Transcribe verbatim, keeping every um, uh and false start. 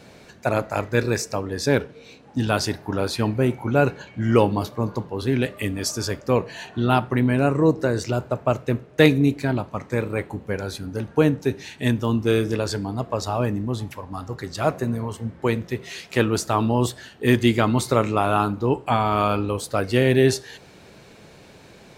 tratar de restablecer la circulación vehicular lo más pronto posible en este sector. La primera ruta es la parte técnica, la parte de recuperación del puente, en donde desde la semana pasada venimos informando que ya tenemos un puente que lo estamos, eh, digamos, trasladando a los talleres.